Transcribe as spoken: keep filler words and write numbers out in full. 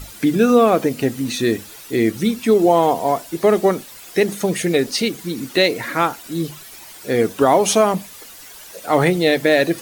billeder, og den kan vise øh, videoer, og i bund og grund den funktionalitet, vi i dag har i øh, browser, afhængig af, hvad er det